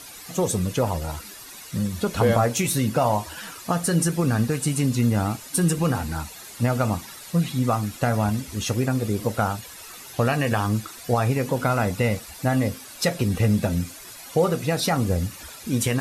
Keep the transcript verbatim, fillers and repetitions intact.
做什么就好了、啊，嗯，就坦白据实以告啊。啊，政治不难，对基进军啊，政治不难啊。你要干嘛？我希望台湾有属于咱个个国家，和咱的人活迄个国家内底，咱的接近天堂，活得比较像人。以前。